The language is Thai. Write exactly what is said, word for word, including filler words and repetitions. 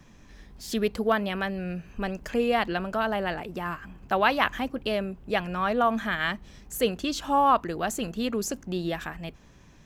ชีวิตทุกวันนี้มันมันเครียดแล้วมันก็อะไรหลายๆอย่างแต่ว่าอยากให้คุณเอมอย่างน้อยลองหาสิ่งที่ชอบหรือว่าสิ่งที่รู้สึกดีอะค่ะใน